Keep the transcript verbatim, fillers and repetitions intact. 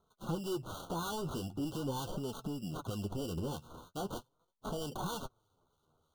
one hundred thousand international students come to Canada. Now, that's fantastic.